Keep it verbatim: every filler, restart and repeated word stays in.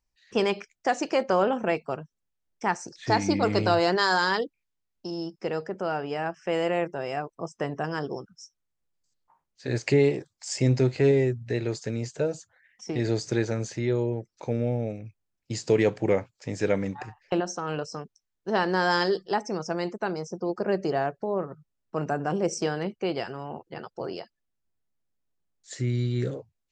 Tiene casi que todos los récords. Casi, casi porque Sí, todavía Nadal y creo que todavía Federer todavía ostentan algunos. sí, es que siento que de los tenistas, Sí, esos tres han sido como historia pura, sinceramente. que lo son, lo son. O sea, Nadal lastimosamente también se tuvo que retirar por, por tantas lesiones que ya no, ya no podía. Sí,